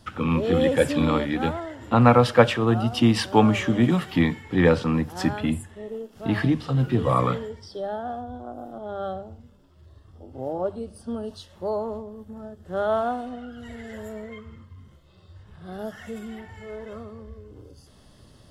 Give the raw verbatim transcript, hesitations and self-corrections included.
Привлекательного вида. Она раскачивала детей с помощью веревки, привязанной к цепи, и хрипло напевала. Водит смычком мотает, ах, и не просто.